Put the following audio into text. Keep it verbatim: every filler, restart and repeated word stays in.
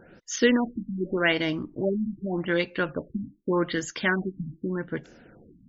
Soon after deliberating, Wayne became director of the Prince George's County Consumer Protection.